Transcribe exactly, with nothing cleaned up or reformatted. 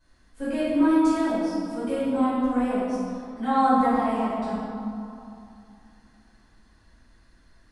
Forget my tears, forget my prayers, and all that I have done.